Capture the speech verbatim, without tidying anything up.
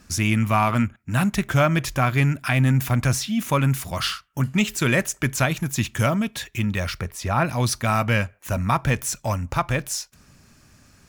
sehen waren, nannte Kermit darin einen fantasievollen Frosch. Und nicht zuletzt bezeichnet sich Kermit in der Spezialausgabe The Muppets on Puppets